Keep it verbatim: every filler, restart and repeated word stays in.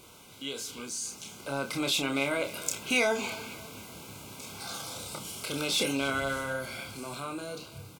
Yes, please. Uh, Commissioner Merritt? Here. Commissioner Mohammed?